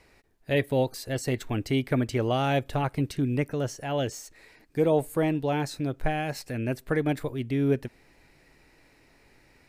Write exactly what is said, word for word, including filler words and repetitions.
Hey folks, S H one T coming to you live, talking to Nicholas Ellis. Good old friend, blast from the past, and that's pretty much what we do at the